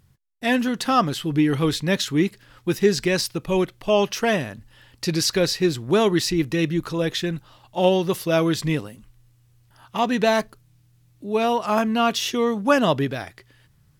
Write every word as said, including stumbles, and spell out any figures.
Andrew Thomas will be your host next week with his guest, the poet Paul Tran, to discuss his well-received debut collection, All the Flowers Kneeling. I'll be back. Well, I'm not sure when I'll be back.